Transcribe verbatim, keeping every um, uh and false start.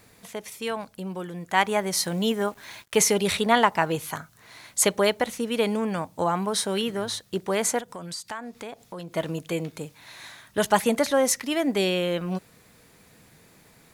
Percepción involuntaria de sonido que se origina en la cabeza. Se puede percibir en uno o ambos oídos y puede ser constante o intermitente. Los pacientes lo describen de